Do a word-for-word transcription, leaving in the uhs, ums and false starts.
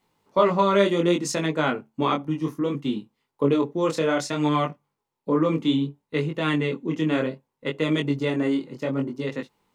hol horejo leydi Senegal mo Abdou Diouf lomti ko Léopold Sédar Senghor o lomti e hitande ujunere e temedde jeenayi e capanɗe jeetati